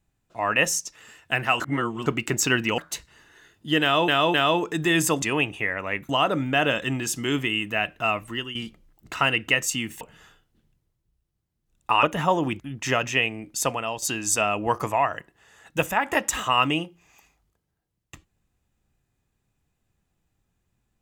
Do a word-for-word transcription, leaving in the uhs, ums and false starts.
artist and how Khmer could be considered the art. You know, no, no, there's a doing here. Like a lot of meta in this movie that uh, really kind of gets you. Uh, what the hell are we judging someone else's uh, work of art? The fact that Tommy